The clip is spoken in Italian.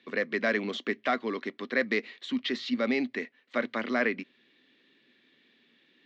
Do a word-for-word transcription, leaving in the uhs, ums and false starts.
Dovrebbe dare uno spettacolo che potrebbe successivamente far parlare di...